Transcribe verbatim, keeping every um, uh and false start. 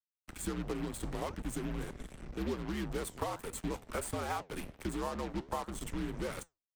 because everybody wants to buy because they want to, they want to reinvest profits. Well, that's not happening because there are no profits to reinvest.